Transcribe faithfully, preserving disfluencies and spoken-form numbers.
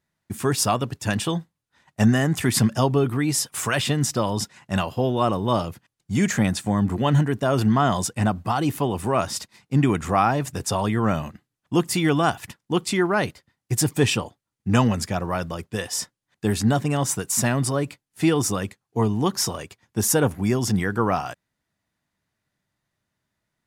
You first saw the potential? And then through some elbow grease, fresh installs, and a whole lot of love, you transformed one hundred thousand miles and a body full of rust into a drive that's all your own. Look to your left. Look to your right. It's official. No one's got a ride like this. There's nothing else that sounds like, feels like, or looks like the set of wheels in your garage.